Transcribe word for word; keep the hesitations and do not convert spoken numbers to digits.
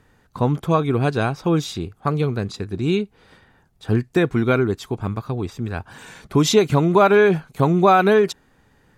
검토하기로 하자 서울시 환경단체들이 절대 불가를 외치고 반박하고 있습니다. 도시의 경과를, 경관을